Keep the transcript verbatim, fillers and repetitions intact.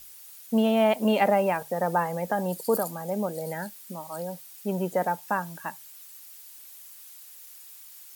มีมีอะไรอยากจะระบายไหมตอนนี้พูดออกมาได้หมดเลยนะหมอยินดีจะรับฟังค่ะ